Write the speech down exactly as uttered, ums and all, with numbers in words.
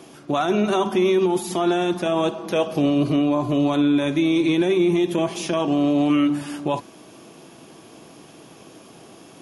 وأن أقيموا الصلاة واتقوه وهو الذي إليه تحشرون.